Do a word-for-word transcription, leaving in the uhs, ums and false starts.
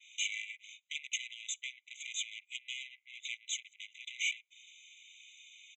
So, being a journalist, being a professor, and being able to sort of give leadership